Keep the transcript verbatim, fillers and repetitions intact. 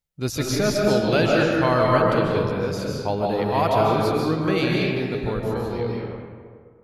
The successful leisure car rental business, Holiday Autos, remained in the portfolio.